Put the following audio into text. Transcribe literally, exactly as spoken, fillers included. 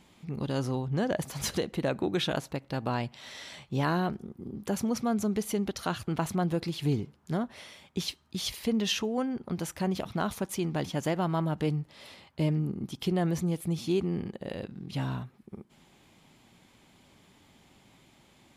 oder so, ne? Da ist dann so der pädagogische Aspekt dabei. Ja, das muss man so ein bisschen betrachten, was man wirklich will, ne? Ich, ich finde schon, und das kann ich auch nachvollziehen, weil ich ja selber Mama bin, ähm, die Kinder müssen jetzt nicht jeden, äh, ja,